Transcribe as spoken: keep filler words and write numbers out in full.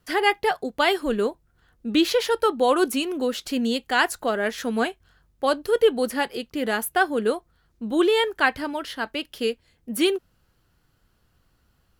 রক্ষার একটা উপায় হল, বিশেষত বড় জিনগোষ্ঠী নিয়ে কাজ করার সময় পদ্ধতি বোঝার একটি রাস্তা হল বুলিয়ান কাঠামোর সাপেক্ষে জিন